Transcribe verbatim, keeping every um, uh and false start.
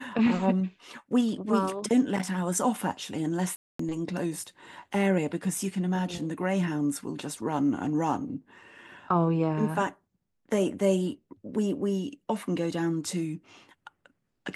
Um, we we Wow. don't let ours off actually unless in an enclosed area because you can imagine the greyhounds will just run and run. Oh In yeah. fact, they they we we often go down to